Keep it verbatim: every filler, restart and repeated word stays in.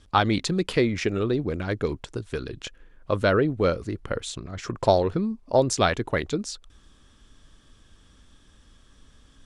I meet him occasionally when I go to the village. A very worthy person. I should call him on slight acquaintance.